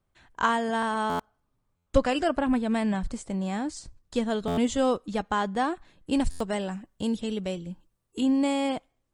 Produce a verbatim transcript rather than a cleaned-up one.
Αλλά το καλύτερο πράγμα για μένα αυτής της ταινίας, και θα το τονίσω για πάντα, είναι αυτή η κοπέλα. Είναι η Χέιλι Μπέιλι. Είναι